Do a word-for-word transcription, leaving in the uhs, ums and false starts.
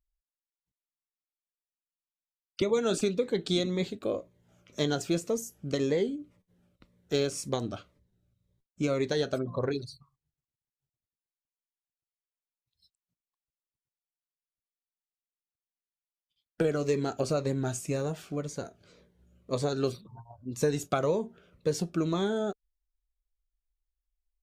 Qué bueno, siento que aquí en México, en las fiestas de ley, es banda. Y ahorita ya también corridos. Pero, dema- o sea, demasiada fuerza. O sea, los se disparó. Peso Pluma